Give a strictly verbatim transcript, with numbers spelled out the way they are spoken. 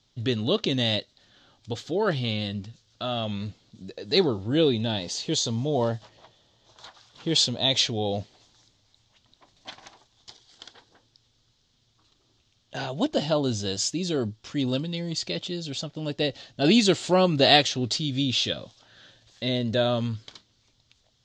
been looking at beforehand, um, they were really nice. Here's some more. Here's some actual... Uh, what the hell is this? These are preliminary sketches or something like that. Now, these are from the actual T V show. And um,